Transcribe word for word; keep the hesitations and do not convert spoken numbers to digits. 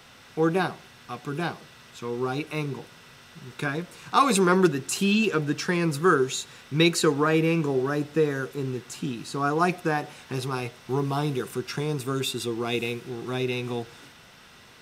or down, up or down. So a right angle. Okay? I always remember the T of the transverse makes a right angle right there in the T. So I like that as my reminder for transverse is a right, ang right angle